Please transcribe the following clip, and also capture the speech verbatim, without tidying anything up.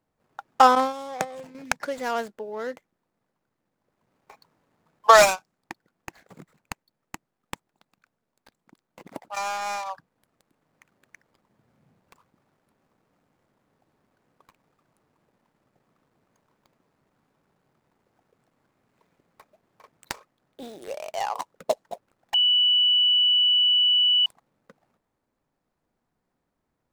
Um, cause I was bored. Bruh. Uh, yeah.